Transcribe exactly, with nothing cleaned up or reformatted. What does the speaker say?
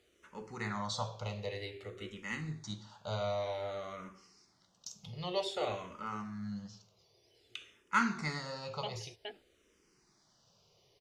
oppure non lo so, prendere dei provvedimenti, uh, non lo so, um, anche come si...